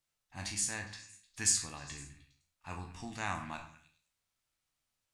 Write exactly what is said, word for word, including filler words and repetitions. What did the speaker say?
And he said, This will I do, I will pull down my